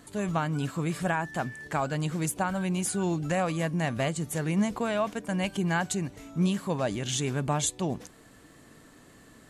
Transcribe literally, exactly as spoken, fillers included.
stoje van njihovih vrata, kao da njihovi stanovi nisu deo jedne veće celine koja je opet na neki način njihova jer žive baš tu.